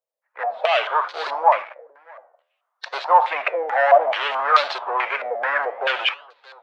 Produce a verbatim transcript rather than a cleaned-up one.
Inside, verse forty-one. The Philistine came on and drew near unto David, and the man that bare the